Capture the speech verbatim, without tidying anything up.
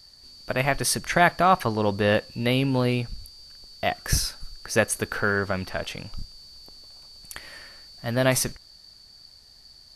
but I have to subtract off a little bit, namely x, because that's the curve I'm touching. And then I sub